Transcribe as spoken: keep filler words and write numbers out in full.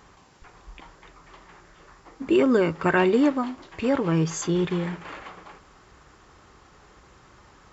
белая королева первая серия